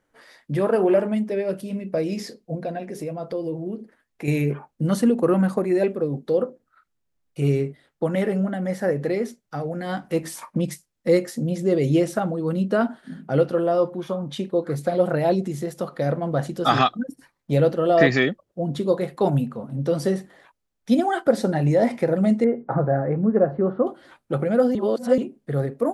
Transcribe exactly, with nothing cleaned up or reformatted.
Yo regularmente veo aquí en mi país un canal que se llama Todo Good, que no se le ocurrió mejor idea al productor que poner en una mesa de tres a una ex mix, ex Miss de belleza muy bonita, al otro lado puso a un chico que está en los realities estos que arman vasitos y Ajá, demás, y al otro sí, lado sí. un chico que es cómico. Entonces, tienen unas personalidades que realmente, o sea, es muy gracioso. Los primeros días ahí, pero de pronto